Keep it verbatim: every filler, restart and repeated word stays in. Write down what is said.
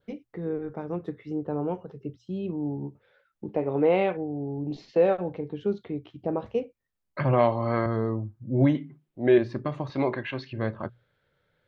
que, par exemple, te cuisine ta maman quand tu étais petit ou ou ta grand-mère ou une sœur ou quelque chose que qui t'a marqué? Alors, heu, oui, mais c'est pas forcément quelque chose qui va être